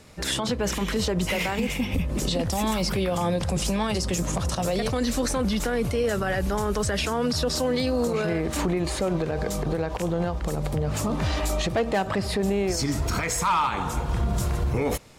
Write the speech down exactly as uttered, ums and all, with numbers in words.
Tout changer parce qu'en plus j'habite à Paris. J'attends, est-ce qu'il y aura un autre confinement et est-ce que je vais pouvoir travailler? quatre-vingt-dix pour cent du temps était euh, voilà, dans, dans sa chambre, sur son lit ou... Euh... J'ai foulé le sol de la, de la cour d'honneur pour la première fois. J'ai pas été impressionnée. S'il tressaille, on